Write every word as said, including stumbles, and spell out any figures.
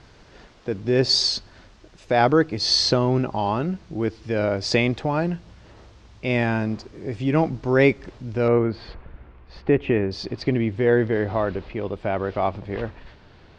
that this fabric is sewn on with the seine twine, and if you don't break those stitches, it's going to be very, very hard to peel the fabric off of here.